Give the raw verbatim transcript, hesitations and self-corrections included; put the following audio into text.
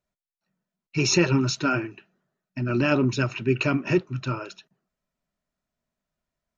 He sat on a stone and allowed himself to become hypnotized.